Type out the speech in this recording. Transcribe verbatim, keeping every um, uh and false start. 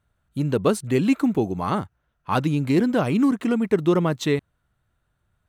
இந்த பஸ் டெல்லிக்கும் போகுமா? அது இங்க இருந்து ஐநூறு கிலோமீட்டர் தூரமாச்சே.